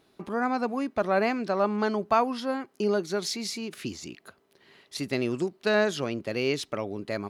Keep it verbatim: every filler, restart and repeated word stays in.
Al programa d'avui parlarem de la menopausa i l'exercici físic. Si teniu dubtes o interès per algun tema